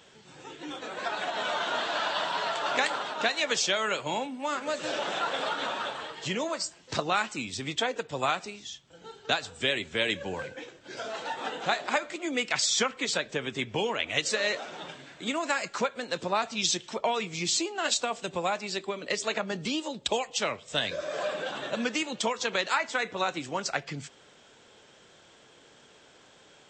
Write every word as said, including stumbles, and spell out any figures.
Can't, can't you have a shower at home? What? What? Do you know what's Pilates? Have you tried the Pilates? That's very, very boring. How, how can you make a circus activity boring? It's... Uh, You know that equipment, the Pilates equipment? Oh, have you seen that stuff, the Pilates equipment? It's like a medieval torture thing. A medieval torture bed. I tried Pilates once. I conf...